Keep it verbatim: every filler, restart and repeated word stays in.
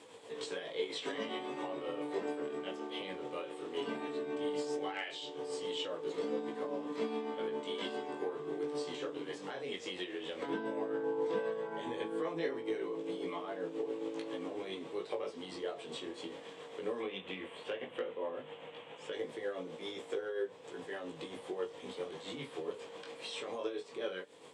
It's that A string on the fourth fret. That's a pain in the butt for me. There's a D slash C sharp is what it would be called. Kind of a D chord, but with the C sharp in the mix. I think it's easier to jump in the bar. And then from there we go to a B minor chord. And normally, we'll talk about some easy options here too. But normally you do second fret bar, second finger on the B third, third finger on the D fourth, pinky on the G fourth. If you strum all those together,